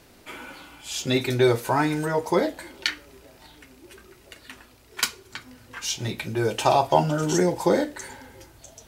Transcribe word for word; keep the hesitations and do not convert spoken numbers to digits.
Sneak into a frame real quick. Sneak into a top on there real quick.